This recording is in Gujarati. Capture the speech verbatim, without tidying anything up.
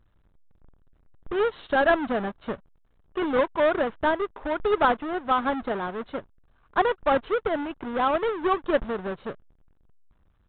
એ શરમજનક છે કે લોકો રસ્તાની ખોટી બાજુએ વાહન ચલાવે છે અને પછી તેમની ક્રિયાઓને યોગ્ય ઠેરવે છે.